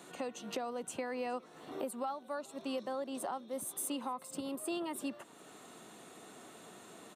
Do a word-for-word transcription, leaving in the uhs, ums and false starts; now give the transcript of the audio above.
Coach Joe Laterio is well versed with the abilities of this Seahawks team, seeing as he